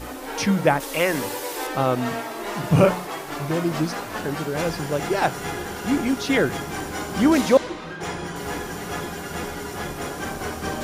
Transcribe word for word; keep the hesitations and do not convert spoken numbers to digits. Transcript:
to that end. Um, but then he just turns it around and was like, yeah, you, you cheered. You enjoyed